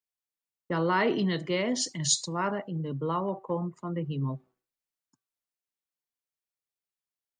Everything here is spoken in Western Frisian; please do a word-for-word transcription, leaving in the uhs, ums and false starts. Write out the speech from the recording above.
Hja lei yn it gers en stoarde yn de blauwe kom fan de himel.